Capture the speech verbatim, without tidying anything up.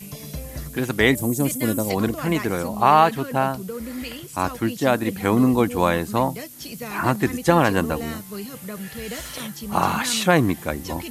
그래서 매일 정신없이 보내다가 오늘은 편히 들어요. 아, 좋다. 아, 둘째 아들이 배우는 걸 좋아해서 방학 때 늦잠을 안 잔다고요. 아, 실화입니까, 이거?